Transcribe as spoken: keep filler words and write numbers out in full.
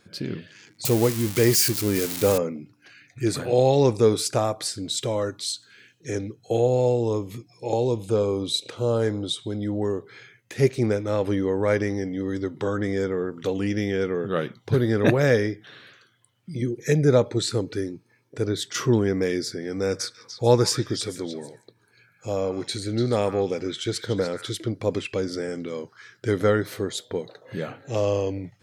too. So what you basically have done is right. all of those stops and starts and all of all of those times when you were taking that novel you were writing and you were either burning it or deleting it or right. putting it away, you ended up with something that is truly amazing, and that's All the Secrets of the World, uh, which is a new novel that has just come out, just been published by Zando, their very first book. Yeah. Um,